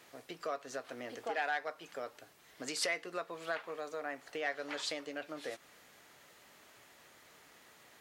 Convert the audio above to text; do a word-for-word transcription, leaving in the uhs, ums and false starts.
Picota, exatamente, picota. Tirar água à picota. Mas isso já é tudo lá para o Brás do Orém, porque tem água nascente e nós não temos.